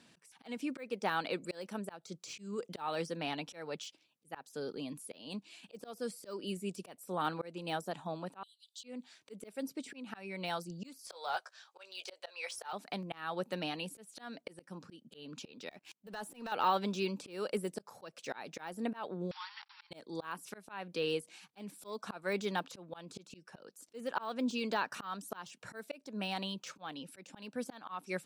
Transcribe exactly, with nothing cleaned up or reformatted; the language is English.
And if you break it down, it really comes out to two dollars a manicure, which is absolutely insane. It's also so easy to get salon-worthy nails at home with Olive and June. The difference between how your nails used to look when you did them yourself and now with the Mani system is a complete game changer. The best thing about Olive and June too is it's a quick dry. It dries in about one minute, lasts for five days, and full coverage in up to one to two coats. Visit olive and june dot com slash perfect mani twenty for twenty percent off your